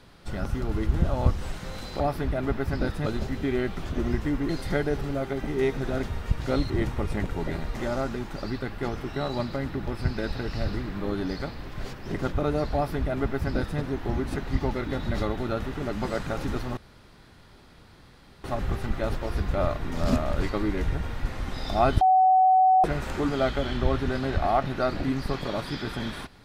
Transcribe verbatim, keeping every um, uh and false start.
छियासी हो गई है और पाँच सौ इक्यानवे पेशेंट ऐसे पॉजिटिविटी रेट क्यूमुलेटिव भी छः डेथ मिलाकर के एक हज़ार कल एट परसेंट हो गए हैं। ग्यारह डेथ अभी तक के हो चुके हैं और one point two percent death rate है अभी इंदौर जिले का। इकहत्तर हज़ार पाँच सौ इक्यानवे पेशेंट ऐसे हैं जो कोविड से ठीक होकर के अपने घरों को जा चुके हैं। लगभग अट्ठासी दशमलव सात परसेंट के आसपास इनका रिकवरी रेट है। आज कुल मिलाकर इंदौर जिले में आठ हज़ार तीन सौ चौरासी पेशेंट्स